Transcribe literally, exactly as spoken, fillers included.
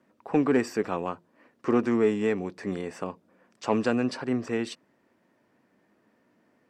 콩그레스가와 브로드웨이의 모퉁이에서 점잖은 차림새의